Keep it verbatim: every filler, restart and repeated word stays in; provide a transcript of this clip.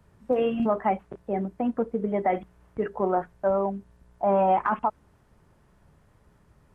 tem locais pequenos, sem possibilidade de circulação, é, a falta